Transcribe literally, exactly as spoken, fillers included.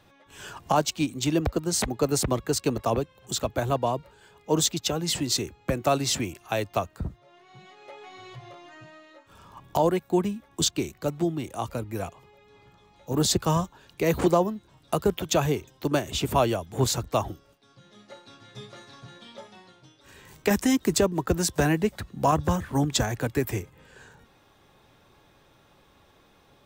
आज की इंजील मुक़द्दस मुक़द्दस मरकज़ के मुताबिक उसका पहला बाब और उसकी चालीसवीं से पैंतालीसवीं आयत तक। और एक कोढ़ी उसके कदमों में आकर गिरा और उससे कहा कि ऐ खुदावंद, अगर तू चाहे तो मैं शिफायाब हो सकता हूँ। कहते हैं कि जब मुक़द्दस बेनेडिक्ट बार बार रोम जाया करते थे